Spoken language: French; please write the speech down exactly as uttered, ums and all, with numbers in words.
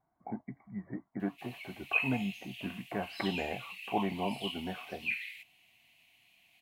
On utilisait le test de primalité de Lucas Lehmer pour les nombres de Mersenne.